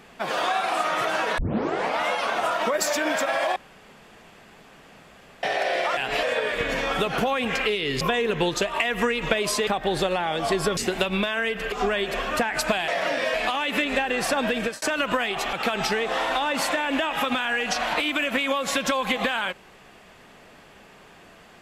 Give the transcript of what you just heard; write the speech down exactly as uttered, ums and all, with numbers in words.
Question to... The point is, available to every basic couple's allowance is that the married rate taxpayer. I think that is something to celebrate a country. I stand up for marriage, even if he wants to talk it down.